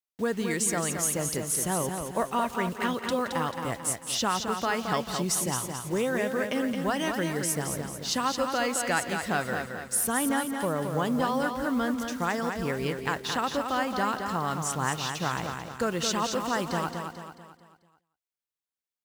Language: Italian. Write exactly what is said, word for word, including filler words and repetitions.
Whether you're selling scented soap or offering outdoor outfits, Shopify helps you sell. Wherever and whatever you're selling, Shopify's got you covered. Sign up for a one dollar per month trial period at shopify dot com slash try. Go to shopify dot com.